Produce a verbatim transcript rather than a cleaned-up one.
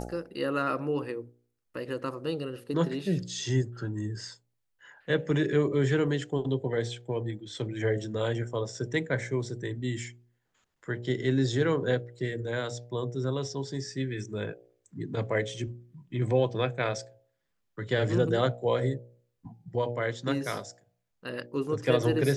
e ela morreu. O pai que já tava bem grande, fiquei Não triste. acredito nisso. É por i- eu, eu geralmente quando eu converso com amigos sobre jardinagem, eu falo, você tem cachorro, você tem bicho? Porque eles geram, é porque, né, as plantas elas são sensíveis, né, na parte de em volta na casca, porque a vida dela Uhum, corre boa parte na isso. casca. É, os Tanto que elas nutrientes, vão eles